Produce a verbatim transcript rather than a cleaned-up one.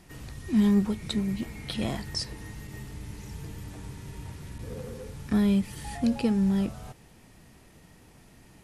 And what do we get? I think it might